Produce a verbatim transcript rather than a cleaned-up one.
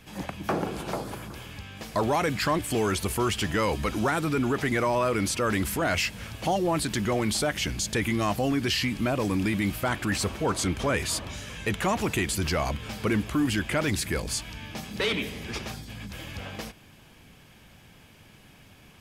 A rotted trunk floor is the first to go, but rather than ripping it all out and starting fresh, Paul wants it to go in sections, taking off only the sheet metal and leaving factory supports in place. It complicates the job, but improves your cutting skills. Baby!